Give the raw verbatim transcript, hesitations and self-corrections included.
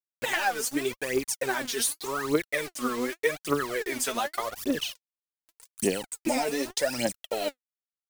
have as many baits, and I just threw it and threw it and threw it until I caught a fish. Yeah. When I did tournament uh,